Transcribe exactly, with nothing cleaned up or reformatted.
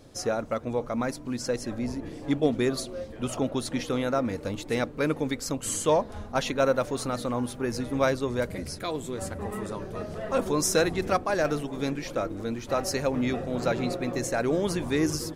Para convocar mais policiais civis e bombeiros dos concursos que estão em andamento. A gente tem a plena convicção que só a chegada da Força Nacional nos presídios não vai resolver a crise. O que causou essa confusão toda? Olha, foi uma série de atrapalhadas do governo do Estado. O governo do Estado se reuniu com os agentes penitenciários onze vezes